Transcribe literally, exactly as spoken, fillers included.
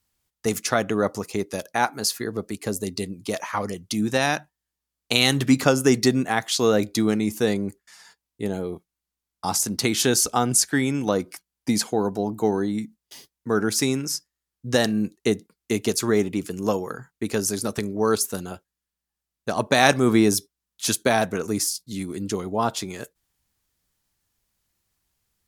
they've tried to replicate that atmosphere, but because they didn't get how to do that, and because they didn't actually like do anything, you know, ostentatious on screen, like these horrible, gory murder scenes, then it it gets rated even lower, because there's nothing worse than a a bad movie is just bad, but at least you enjoy watching it.